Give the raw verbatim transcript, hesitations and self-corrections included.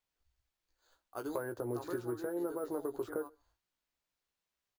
Поэтому чрезвычайно важно выпускать